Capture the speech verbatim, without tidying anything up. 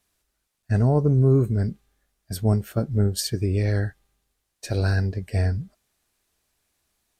and all the movement as one foot moves through the air to land again.